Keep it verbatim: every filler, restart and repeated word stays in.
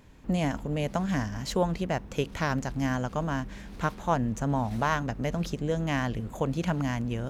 เนี่ยคุณเมย์ต้องหาช่วงที่แบบเทคไทม์จากงานแล้วก็มาพักผ่อนสมองบ้างแบบไม่ต้องคิดเรื่องงานหรือคนที่ทำงานเยอะ